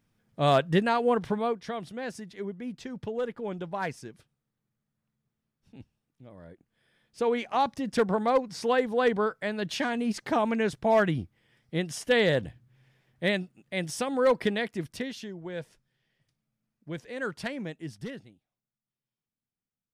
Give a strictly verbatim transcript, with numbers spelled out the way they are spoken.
Uh, did not want to promote Trump's message. It would be too political and divisive. All right. So he opted to promote slave labor and the Chinese Communist Party instead. And and some real connective tissue with, with entertainment is Disney.